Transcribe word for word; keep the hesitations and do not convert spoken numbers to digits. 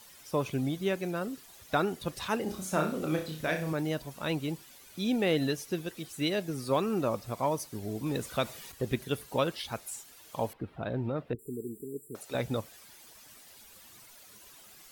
Social Media genannt. Dann total interessant, und da möchte ich gleich nochmal näher drauf eingehen, E-Mail-Liste wirklich sehr gesondert herausgehoben. Mir ist gerade der Begriff Goldschatz aufgefallen. Ne? Vielleicht können wir den Bild jetzt gleich noch